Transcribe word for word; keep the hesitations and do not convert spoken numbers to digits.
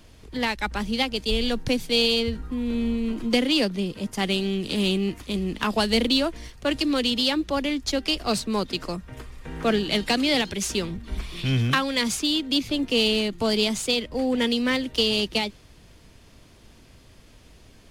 la capacidad que tienen los peces mmm, de río de estar en, en, en aguas de río, porque morirían por el choque osmótico, por el cambio de la presión. Uh-huh. Aún así, dicen que podría ser un animal que, que